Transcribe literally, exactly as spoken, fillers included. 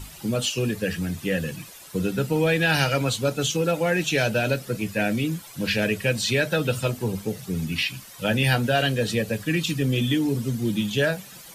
حکومت سولې ته ژمنتیا لري. خو د ده په وینا هغه مثبته سوله غواړي چې عدالت پکې تامین، مشارکت زیات او د خلکو حقوق خوندي شي. غني همدارنګه زیاته کړي چې د ملي اردو بودیجه